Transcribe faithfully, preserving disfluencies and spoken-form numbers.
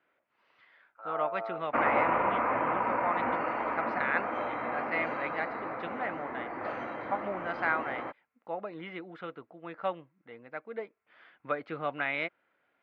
Do đó cái trường hợp này em muốn cho con đi thăm sản để người ta xem đánh giá chất lượng trứng này một này, hormone ra sao này, có bệnh lý gì u xơ tử cung hay không để người ta quyết định. Vậy trường hợp này ấy,